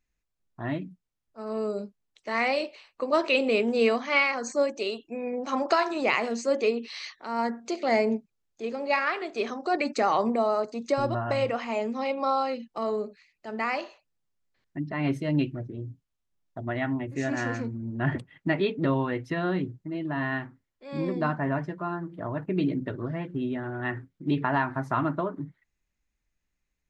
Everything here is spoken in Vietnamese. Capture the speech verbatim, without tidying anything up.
Đấy. Ừ, đấy cũng có kỷ niệm nhiều ha. Hồi xưa chị ừm, không có như vậy. Hồi xưa chị ờ, chắc là chị con gái nên chị không có đi trộm đồ, chị chơi búp bê Và đồ hàng thôi em ơi. Ừ, tầm đấy. anh trai ngày xưa nghịch mà chị, còn bọn em ngày xưa là là, là ít đồ để chơi, cho nên là lúc đó Ừ. thời đó chưa có kiểu các thiết bị điện tử hết thì à, đi phá làng phá xóm là tốt.